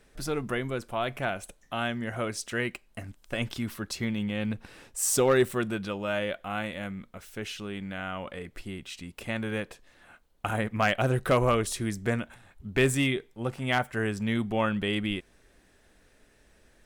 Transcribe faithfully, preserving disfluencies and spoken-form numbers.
Episode of Brain Buzz Podcast. I'm your host Drake, and thank you for tuning in. Sorry for the delay. I am officially now a P H D candidate. I my other co-host, who's been busy looking after his newborn baby,